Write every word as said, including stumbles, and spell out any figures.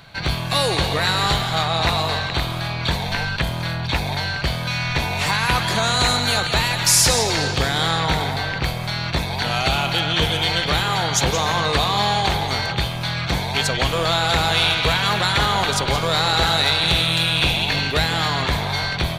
Oh, groundhog, how come your back's so brown? I've been living in the ground so darn long. It's a wonder I ain't ground round. It's a wonder I ain't